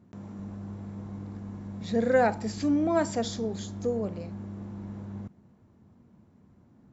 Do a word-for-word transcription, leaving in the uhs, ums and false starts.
жираф ты с ума сошел что ли